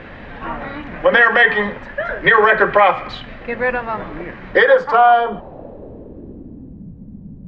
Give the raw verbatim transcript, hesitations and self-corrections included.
when they are making near record profits. Get rid of them. It is time